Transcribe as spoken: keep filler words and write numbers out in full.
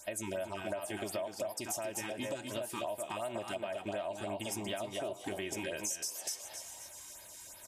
Reisende haben dafür gesorgt, dass die Zahl der Übergriffe auf Bahnmitarbeitende auch in diesem Jahr hoch gewesen ist.